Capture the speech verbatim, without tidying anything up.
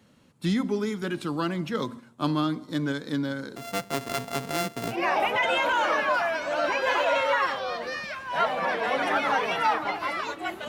Do you believe that it's a running joke among in the in the?